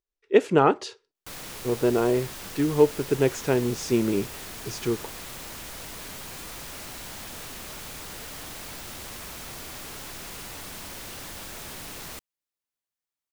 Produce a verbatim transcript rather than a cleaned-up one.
If not, well then I do hope that the next time you see me is to acquire